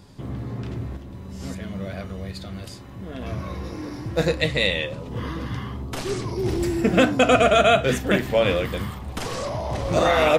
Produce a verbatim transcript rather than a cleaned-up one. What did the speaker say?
How much ammo do I have to waste on this? Uh, a little bit. That's pretty funny looking. Uh,